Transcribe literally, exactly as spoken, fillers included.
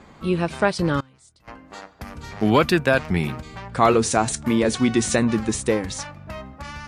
You have fraternized. What did that mean? Carlos asked me as we descended the stairs.